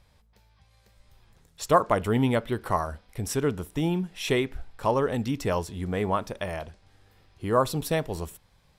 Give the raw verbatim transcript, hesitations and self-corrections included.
Start by dreaming up your car. Consider the theme, shape, color, and details you may want to add. Here are some samples of